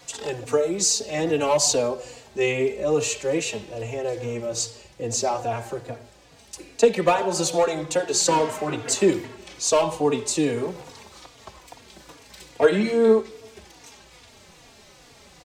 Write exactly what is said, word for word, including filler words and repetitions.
in praise and in also the illustration that Hannah gave us in South Africa. Take your Bibles this morning and turn to Psalm forty-two. Psalm forty-two. Are you